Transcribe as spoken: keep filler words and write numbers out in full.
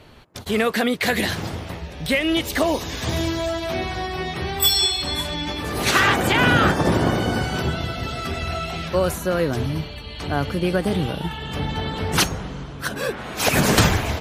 日の神神楽玄日光。遅いわね。あくびが出るわ。